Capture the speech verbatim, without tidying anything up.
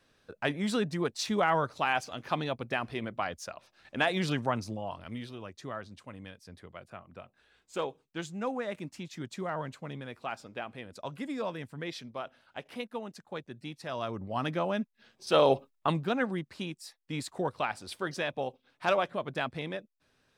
I usually do a two hour class on coming up with down payment by itself. And that usually runs long. I'm usually like two hours and twenty minutes into it by the time I'm done. So there's no way I can teach you a two hour and twenty minute class on down payments. I'll give you all the information, but I can't go into quite the detail I would want to go in. So I'm going to repeat these core classes. For example, how do I come up with down payment?